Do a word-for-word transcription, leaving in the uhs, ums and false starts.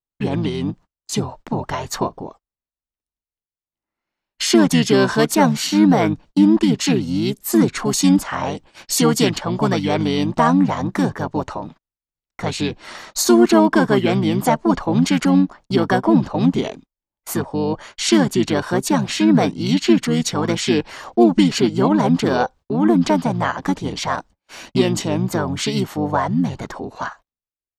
园林就不该错过。设计者和匠师们因地制宜，自出心裁，修建成功的园林当然各个不同。可是苏州各个园林在不同之中有个共同点，似乎设计者和匠师们一致追求的是，务必是游览者无论站在哪个点上，眼前总是一幅完美的图画。